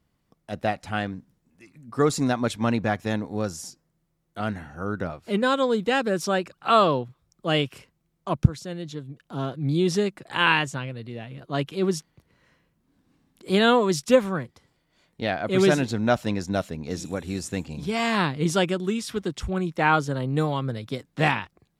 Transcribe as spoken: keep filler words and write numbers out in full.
at that time. Grossing that much money back then was unheard of. And not only that, but it's like, oh, like a percentage of uh, music. Ah, it's not going to do that yet. Like it was, you know, it was different. Yeah, a percentage was, of nothing is nothing is what he was thinking. Yeah, he's like, at least with the twenty thousand, I know I'm going to get that.